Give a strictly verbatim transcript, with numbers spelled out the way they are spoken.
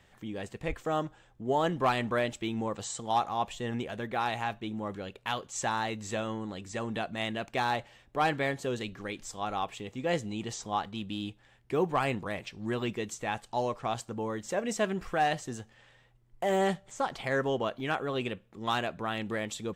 for you guys to pick from. One, Brian Branch being more of a slot option, and the other guy I have being more of your like outside zone, like zoned up, manned up guy. Brian Branch, though, is a great slot option. If you guys need a slot D B, go Brian Branch. Really good stats all across the board. seventy-seven press is, eh, it's not terrible, but you're not really going to line up Brian Branch to go